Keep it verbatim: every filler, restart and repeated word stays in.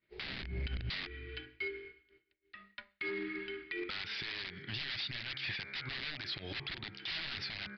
C'est Viva Finana qui fait sa table ronde et son retour de calme et son